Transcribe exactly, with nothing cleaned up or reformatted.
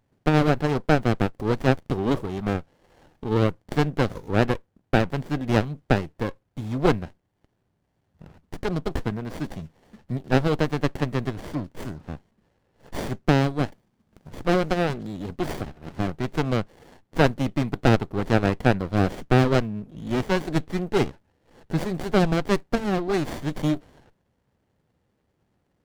八万他有办法把国家夺回吗？我真的怀了百分之两百的疑问呢、啊，这根本不可能的事情。你然后大家再看看这个数字哈，十八万，十八万当然也也不少了哈，对这么占地并不大的国家来看的话，十八万也算是个军队啊。可是你知道吗？在大卫时期，